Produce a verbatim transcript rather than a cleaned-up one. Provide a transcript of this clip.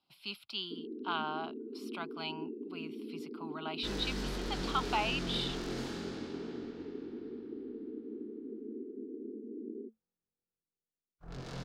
fifty are struggling with physical relationships. Is this a tough age?